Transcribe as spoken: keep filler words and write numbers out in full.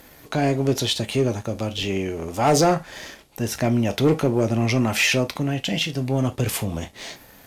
Jakby coś takiego, taka bardziej waza. To jest taka miniaturka, była drążona w środku. Najczęściej to było na perfumy.